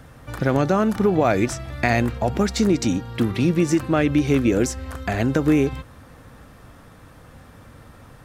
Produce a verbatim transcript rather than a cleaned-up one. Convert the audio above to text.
Ramadan provides an opportunity to revisit my behaviors and the way